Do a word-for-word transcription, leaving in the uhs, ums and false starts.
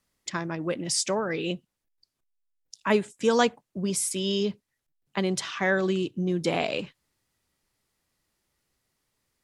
time eyewitness story, I feel like we see an entirely new day.